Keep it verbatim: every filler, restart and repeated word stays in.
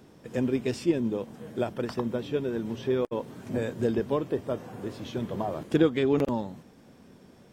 Enriqueciendo las presentaciones del Museo eh, del Deporte, esta decisión tomada. Creo que uno